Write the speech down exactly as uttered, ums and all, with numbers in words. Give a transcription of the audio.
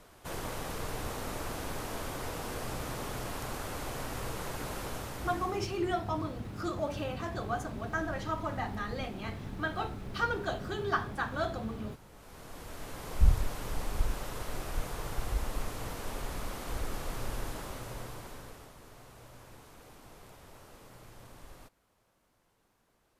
มันก็ไม่ใช่เรื่องปะมึงคือโอเคถ้าเกิดว่าสมมติว่าตั้งจะไปชอบคนแบบนั้นอะไรเงี้ยมันก็ถ้ามันเกิดขึ้นหลังจากเลิกกับมึงอยู่